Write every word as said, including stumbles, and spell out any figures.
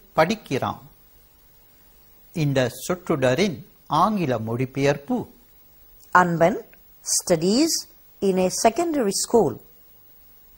படிக்கிறான். இந்த சொற்றொடரின் ஆங்கில மொழிபெயர்ப்பு Anban studies in a secondary school.